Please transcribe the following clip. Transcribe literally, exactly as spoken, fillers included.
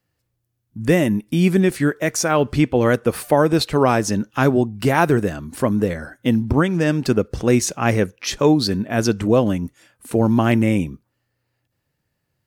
Then, even if your exiled people are at the farthest horizon, I will gather them from there and bring them to the place I have chosen as a dwelling for my name.